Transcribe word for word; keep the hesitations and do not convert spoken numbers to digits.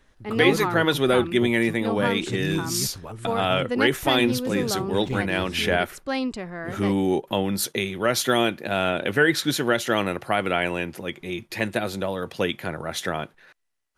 And basic no premise without come. giving anything no away is uh, Ralph Fiennes plays a world-renowned chef to her who that... owns a restaurant, uh, a very exclusive restaurant on a private island, like a ten thousand dollars a plate kind of restaurant.